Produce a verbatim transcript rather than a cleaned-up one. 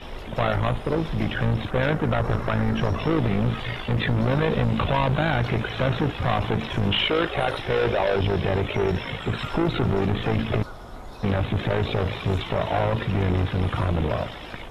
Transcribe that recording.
require hospitals to be transparent about their financial holdings and to limit and claw back excessive profits to ensure taxpayer dollars are dedicated exclusively to safety and necessary services for all communities in the Commonwealth.